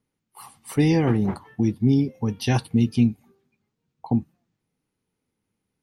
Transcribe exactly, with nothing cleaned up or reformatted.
Flirting with me was just making complications worse.